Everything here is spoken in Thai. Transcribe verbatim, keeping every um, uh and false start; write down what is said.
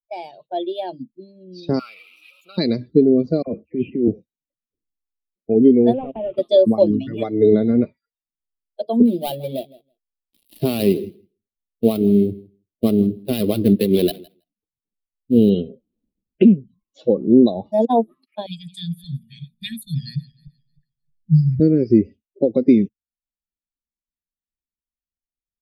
แต่อควาเรียม อืม ใช่ ได้นะ Universal ชิล ๆ โอ้โฮ แล้วเรา Universal ไปเราจะเจอ วัฝน นไหมไปเนี่วยั? นหนึ่งแล้วนั่นน่ะ ก็ต้อง หนึ่ง วันเลยแหละ ใช่ วัน วัน ใช่ วันเต็ม ๆ เลยแหละ อืม ฝนเหรอ? แล้วเราไปจะเจอฝนไหม? หน้าฝนนะ อืม นั่นน่ะสิ ปกติ